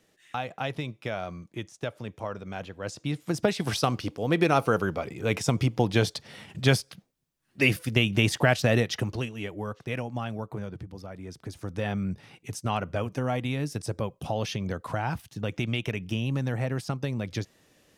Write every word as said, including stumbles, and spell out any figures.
I, I think um, it's definitely part of the magic recipe, especially for some people. Maybe not for everybody. Like some people just just they they they scratch that itch completely at work. They don't mind working with other people's ideas because for them, it's not about their ideas. It's about polishing their craft. Like they make it a game in their head or something. Like just